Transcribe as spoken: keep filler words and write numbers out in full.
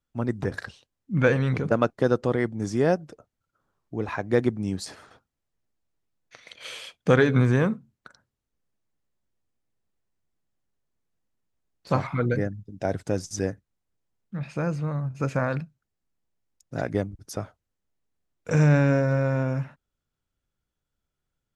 من الداخل. باقي مين كده؟ قدامك كده طارق بن زياد والحجاج بن يوسف. طارق بن زياد. صح صح ولا ايه؟ جامد، انت عرفتها ازاي؟ احساس بقى، احساس عالي. لا جامد صح. آه...